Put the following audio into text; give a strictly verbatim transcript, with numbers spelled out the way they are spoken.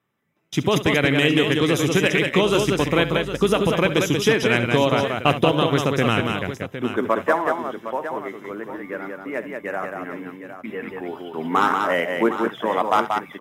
Ci può spiegare meglio che cosa succede e cosa, si potrebbe, cosa potrebbe succedere ancora attorno a questa tematica? Dunque, partiamo da un presupposto che il collegio di garanzia ha dichiarato di ricorso, ma eh, questa è solo la parte